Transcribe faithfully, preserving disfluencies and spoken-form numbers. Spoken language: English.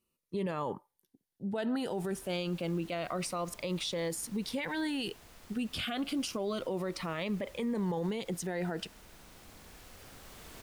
you know, when we overthink and we get ourselves anxious, we can't really, we can control it over time, but in the moment, it's very hard to